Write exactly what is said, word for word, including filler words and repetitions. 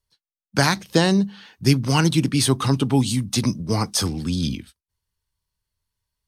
Back then, they wanted you to be so comfortable you didn't want to leave.